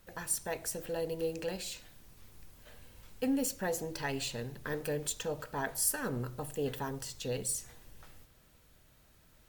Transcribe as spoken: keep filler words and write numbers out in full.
aspects of learning English. In this presentation, I'm going to talk about some of the advantages